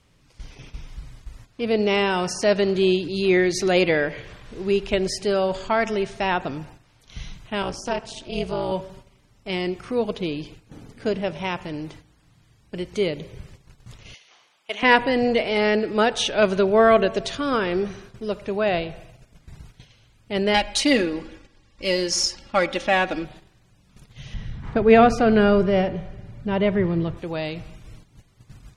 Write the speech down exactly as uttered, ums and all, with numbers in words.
Even now, seventy years later, we can still hardly fathom how such evil and cruelty could have happened, but it did. It happened, and much of the world at the time looked away. And that, too, is hard to fathom. But we also know that not everyone looked away.